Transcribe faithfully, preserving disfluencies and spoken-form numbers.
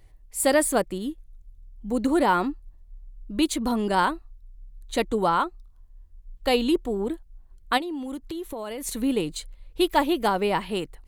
सरस्वती, बुधुराम, बिचभंगा, चटुआ, कैलीपूर आणि मुर्ती forest village ही काही गावे आहेत.